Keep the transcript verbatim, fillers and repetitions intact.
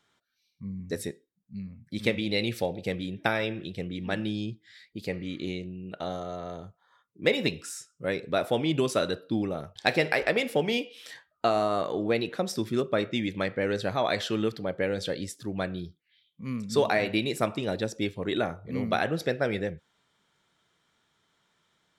Mm. That's it. Mm. It can mm. be in any form. It can be in time. It can be money. It can be in uh many things, right? But for me, those are the two lah. I can. I, I mean, for me, uh, when it comes to filial piety with my parents, right, how I show love to my parents, right, is through money. Mm. So I they need something, I'll just pay for it lah. You know, mm. but I don't spend time with them.